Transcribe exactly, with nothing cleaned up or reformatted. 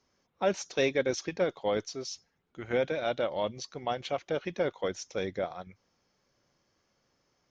Als Träger des Ritterkreuzes gehörte er der Ordensgemeinschaft der Ritterkreuzträger an.